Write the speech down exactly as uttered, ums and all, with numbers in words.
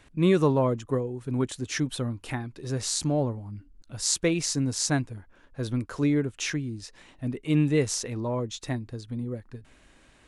Near the large grove in which the troops are encamped is a smaller one. A space in the center has been cleared of trees, and in this a large tent has been erected.